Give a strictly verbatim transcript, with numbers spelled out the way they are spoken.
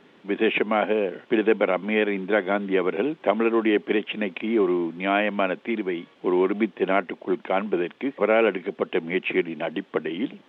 விசேஷமாக பிரதமர் அம்மையார் இந்திரா காந்தி அவர்கள் தமிழருடைய பிரச்சனைக்கு ஒரு நியாயமான தீர்வை ஒரு ஒருமித்த நாட்டுக்குள் காண்பதற்கு அவரால் எடுக்கப்பட்ட முயற்சிகளின் அடிப்படையில்